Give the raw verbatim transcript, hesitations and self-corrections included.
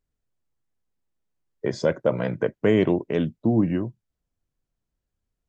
Exactamente, pero el tuyo